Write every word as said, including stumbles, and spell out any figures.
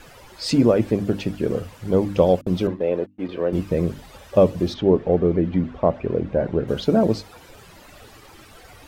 sea life in particular. No dolphins or manatees or anything of this sort, although they do populate that river. So that was